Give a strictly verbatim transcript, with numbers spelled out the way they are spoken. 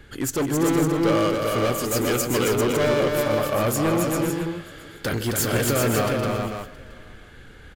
Istanbul, da verlässt es zum ersten Mal Europa, nach Asien, dann geht es weiter nach